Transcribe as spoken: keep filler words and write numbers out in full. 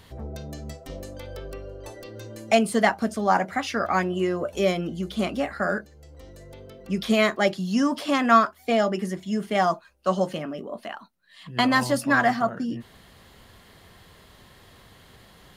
And so that puts a lot of pressure on you in you can't get hurt. You can't, like, you cannot fail, because if you fail, the whole family will fail. Yeah, and that's just not a healthy...